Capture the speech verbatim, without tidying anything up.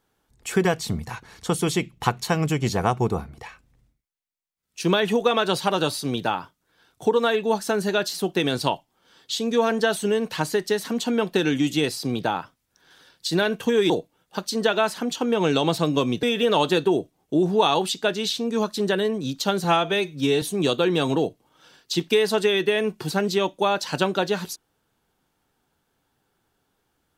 최다치입니다. 첫 소식 박창주 기자가 보도합니다. 주말 효과마저 사라졌습니다. 코로나십구 확산세가 지속되면서 신규 환자 수는 닷새째 삼천 명대를 유지했습니다. 지난 토요일 확진자가 삼천 명을 넘어선 겁니다. 토요일인 어제도 오후 아홉 시까지 신규 확진자는 이천사백육십팔 명으로 집계에서 제외된 부산 지역과 자정까지 합